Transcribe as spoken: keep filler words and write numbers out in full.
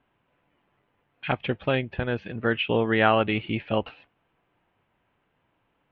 After playing tennis in virtual reality he felt